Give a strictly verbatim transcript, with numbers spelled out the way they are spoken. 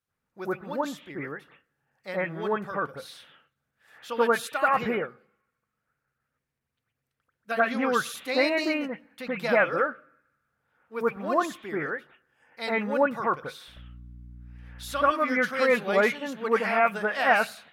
with one Spirit and one purpose. So let's stop here. That you are standing together with one Spirit and one purpose. Some of your translations would have the S